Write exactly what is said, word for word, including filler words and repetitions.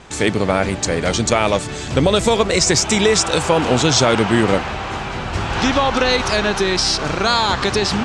februari tweeduizend twaalf. De man in vorm is de stylist van onze zuiderburen. Die bal breed en het is raak. Het is